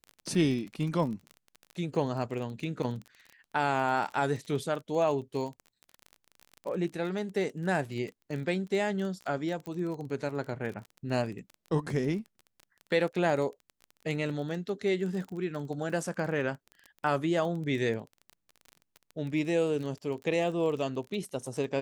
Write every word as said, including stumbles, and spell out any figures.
Sí, King Kong. King Kong, ajá, perdón, King Kong, a, a destrozar tu auto. O- Literalmente nadie en veinte años había podido completar la carrera. Nadie. Ok. Pero claro, en el momento que ellos descubrieron cómo era esa carrera, había un video. Un video de nuestro creador dando pistas acerca